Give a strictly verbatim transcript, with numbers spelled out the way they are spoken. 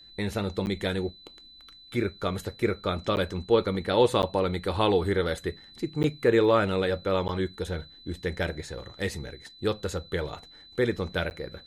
En sano, että on mikään niinku kirkkaammista kirkkaan talentti, mutta poika, mikä osaa paljon, mikä haluaa hirveästi, sitten Mikkelin lainalle ja pelaamaan ykkösen yhteen kärkiseuraan esimerkiksi, jotta sä pelaat. Pelit on tärkeitä.